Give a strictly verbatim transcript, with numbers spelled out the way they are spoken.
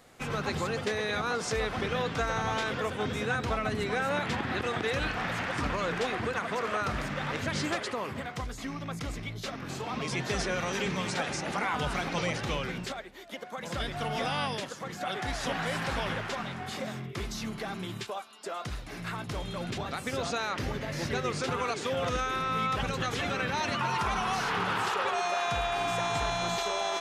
Con este avance, pelota en profundidad para la llegada de Rondel. Cerró de muy buena forma el Flashy Bextol. Insistencia de Rodríguez González. Bravo, Franco Bextol. Por dentro volado. Al piso Bextol. La Pinoza buscando el centro con la zurda. Pelota arriba en el área.